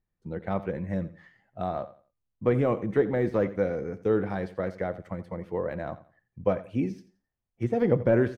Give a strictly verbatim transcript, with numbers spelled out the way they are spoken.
and they're confident in him. Uh, but, you know, Drake Maye is like the, the third highest priced guy for twenty twenty-four right now. But he's he's having a better